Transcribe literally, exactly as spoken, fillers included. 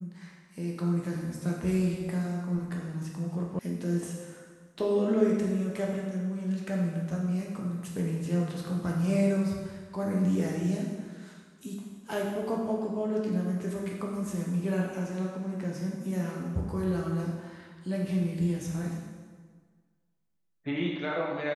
eh, comunicación estratégica, comunicación así como corporativa. Entonces, todo lo he tenido que aprender muy en el camino también, con experiencia de otros compañeros, con el día a día. Y ahí poco a poco, paulatinamente, fue que comencé a migrar hacia la comunicación y a dejar un poco de lado la, la ingeniería, ¿sabes? Sí, claro, mira,